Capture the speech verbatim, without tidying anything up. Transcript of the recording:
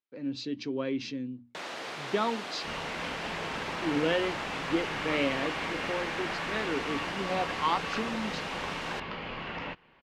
in a situation, don't let it get bad before it gets better. If you have options,